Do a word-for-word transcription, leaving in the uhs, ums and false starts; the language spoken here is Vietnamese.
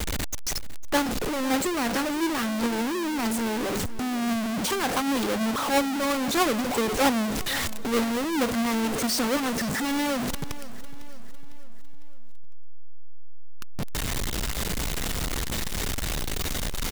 Vâng, nói chung là tao cũng đi làm rồi nhưng mà giờ chắc là tao nghỉ được một hôm thôi, chắc là đi cuối tuần với một ngày thứ sáu là ngày thứ hai.